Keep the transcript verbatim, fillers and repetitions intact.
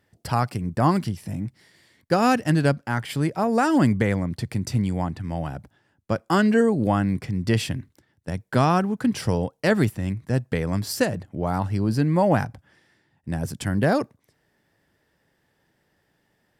talking donkey thing, God ended up actually allowing Balaam to continue on to Moab, but under one condition, that God would control everything that Balaam said while he was in Moab. And as it turned out,